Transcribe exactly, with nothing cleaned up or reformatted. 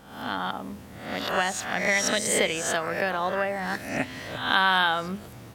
Um, went west. My parents went to city, so we're good all the way around. Um,